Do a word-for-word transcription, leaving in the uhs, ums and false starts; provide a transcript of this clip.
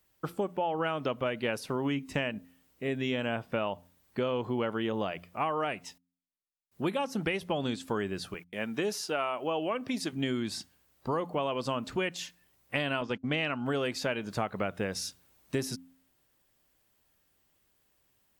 football roundup, I guess, for week ten in the N F L. Go whoever you like. All right. We got some baseball news for you this week. And this, uh, well, one piece of news broke while I was on Twitch. And I was like, man, I'm really excited to talk about this. This is